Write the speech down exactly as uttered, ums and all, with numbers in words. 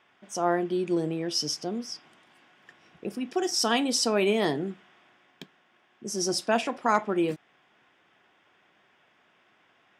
are indeed linear systems. If we put a sinusoid in, this is a special property of